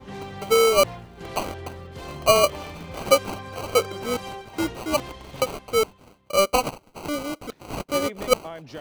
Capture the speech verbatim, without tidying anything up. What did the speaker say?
Good evening, I'm John.